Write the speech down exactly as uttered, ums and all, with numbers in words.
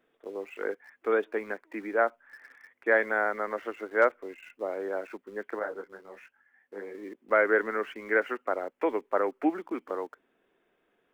todos eh, toda esta inactividade que hai na, na nosa sociedade, pois vai a supoñer que vai haber menos eh, vai haber menos ingresos para todo, para o público e para o